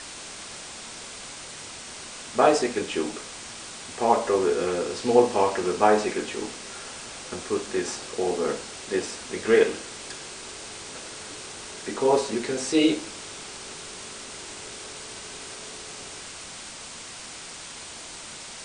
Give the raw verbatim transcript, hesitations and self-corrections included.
bicycle tube, part of a, a small part of a bicycle tube, and put this over this the grill, because you can see